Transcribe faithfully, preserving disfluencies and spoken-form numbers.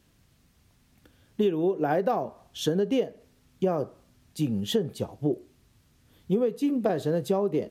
例如来到神的殿，要谨慎脚步，因为敬拜神的焦点